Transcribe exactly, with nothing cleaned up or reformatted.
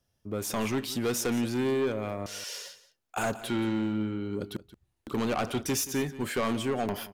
Bah, c'est un jeu qui va s'amuser à, à te, à te, comment dire, à te tester au fur et à mesure en